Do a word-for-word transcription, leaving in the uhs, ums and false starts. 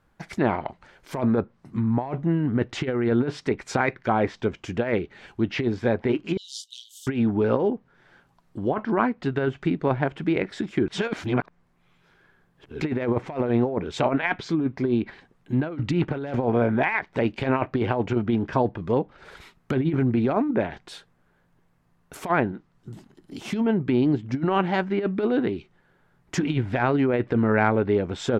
now from the modern materialistic zeitgeist of today, which is that there is free will, what right did those people have to be executed? Certainly they were following orders. So on absolutely no deeper level than that, they cannot be held to have been culpable. But even beyond that, fine, human beings do not have the ability to evaluate the morality of a circumstance.